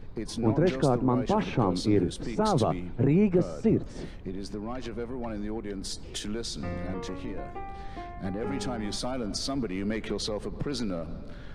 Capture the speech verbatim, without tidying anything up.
Un treškārt man pašam ir sava Rīgas sirds. It is the right of everyone in the audience to listen and to hear. And every time you silence somebody, you make yourself a prisoner